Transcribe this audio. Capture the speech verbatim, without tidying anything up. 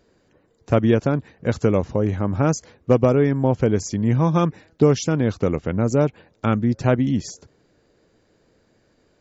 طبیعتاً اختلاف‌هایی هم هست و برای ما فلسطینی‌ها هم داشتن اختلاف نظر امری طبیعی است.